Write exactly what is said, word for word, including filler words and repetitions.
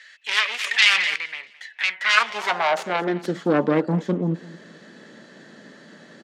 Er ist ein Element, ein Teil dieser Maßnahmen zur Vorbeugung von Unfällen.